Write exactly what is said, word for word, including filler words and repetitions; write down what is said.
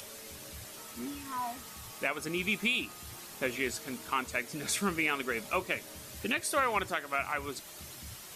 Meow. That was an E V P. Because she is contacting us from beyond the grave. Okay. The next story I want to talk about, I was